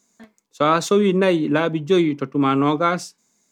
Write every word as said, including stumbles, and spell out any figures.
So a sowi nayi laabi jowi to tuma nogas